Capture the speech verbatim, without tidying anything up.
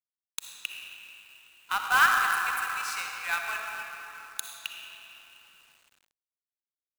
Abaa ketekete bi hyɛ duabɔ no.